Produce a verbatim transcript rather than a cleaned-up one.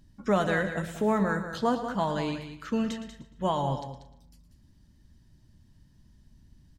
brother of former club colleague Kunt Wald.